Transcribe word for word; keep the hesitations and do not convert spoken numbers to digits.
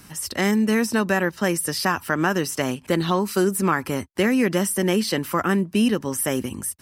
And there's no better place to shop for Mother's Day than Whole Foods Market. They're your destination for unbeatable savings.